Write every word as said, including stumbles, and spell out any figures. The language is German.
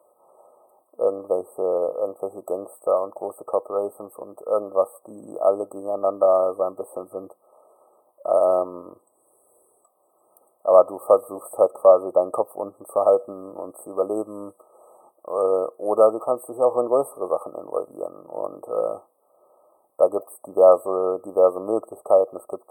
irgendwelche, irgendwelche Gangster und große Corporations und irgendwas, die alle gegeneinander so ein bisschen sind. Ähm, aber du versuchst halt quasi deinen Kopf unten zu halten und zu überleben. Äh, oder du kannst dich auch in größere Sachen involvieren. Und äh, da gibt es diverse, diverse Möglichkeiten. Es gibt